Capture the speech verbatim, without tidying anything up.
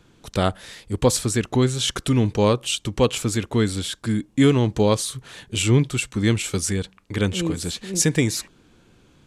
Tá? Eu posso fazer coisas que tu não podes, tu podes fazer coisas que eu não posso, juntos podemos fazer grandes isso, coisas. Isso. Sentem isso?